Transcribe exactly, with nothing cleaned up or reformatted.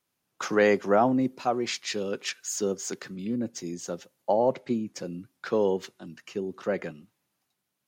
Craigrowney Parish Church serves the communities of Ard Peaton, Cove and Kilcreggan.